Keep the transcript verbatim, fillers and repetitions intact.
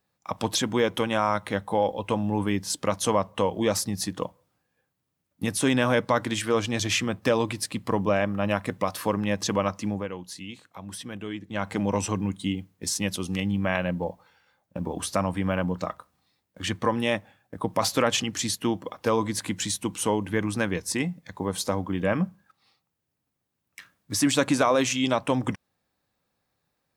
a potřebuje to nějak jako o tom mluvit, zpracovat to, ujasnit si to. Něco jiného je pak, když vyloženě řešíme teologický problém na nějaké platformě, třeba na týmu vedoucích a musíme dojít k nějakému rozhodnutí, jestli něco změníme nebo, nebo ustanovíme nebo tak. Takže pro mě jako pastorační přístup a teologický přístup jsou dvě různé věci, jako ve vztahu k lidem. Myslím, že taky záleží na tom, kdo